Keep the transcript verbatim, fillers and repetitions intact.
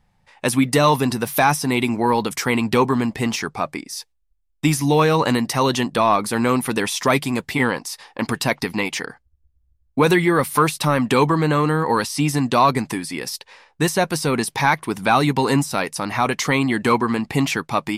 as we delve into the fascinating world of training Doberman Pinscher puppies. These loyal and intelligent dogs are known for their striking appearance and protective nature. Whether you're a first-time Doberman owner or a seasoned dog enthusiast, this episode is packed with valuable insights on how to train your Doberman Pinscher puppy